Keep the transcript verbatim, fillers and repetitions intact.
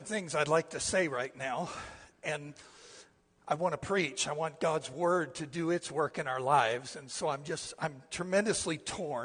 Things I'd like to say right now, and I want to preach. I want God's word to do its work in our lives, and so I'm just, I'm tremendously torn.